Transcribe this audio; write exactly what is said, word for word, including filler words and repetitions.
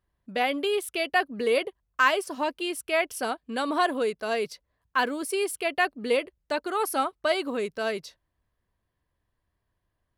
Bandy स्केटक blade ice hockey स्केटसँ नमहर होइत अछि आ रूसी स्केटक ब्लेड तकरोसँ पैघ होइत अछि।